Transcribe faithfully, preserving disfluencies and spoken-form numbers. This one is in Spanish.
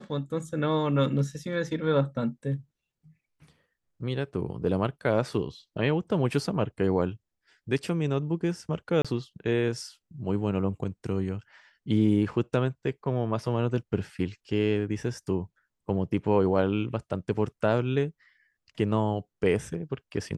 pues, entonces no, no, no sé si me sirve bastante. Mira tú, de la marca Asus. A mí me gusta mucho esa marca igual. De hecho, mi notebook es marca Asus. Es muy bueno, lo encuentro yo. Y justamente es como más o menos del perfil que dices tú. Como tipo igual bastante portable, que no pese, porque si